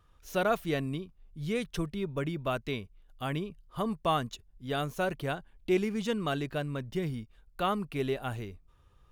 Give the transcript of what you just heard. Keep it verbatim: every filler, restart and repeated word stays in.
सराफ यांनी 'ये छोटी बडी बातें' आणि 'हम पांच' यांसारख्या टेलिव्हिजन मालिकांमध्येही काम केले आहे.